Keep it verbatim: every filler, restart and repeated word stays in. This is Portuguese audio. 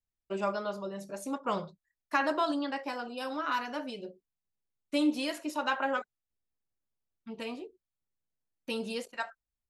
jogando as bolinhas pra cima, pronto. Cada bolinha daquela ali é uma área da vida. Tem dias que só dá pra jogar, entende? Tem dias que dá.